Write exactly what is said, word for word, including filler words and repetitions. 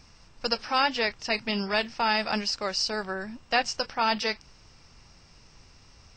For the project, type in red five underscore server. That's the project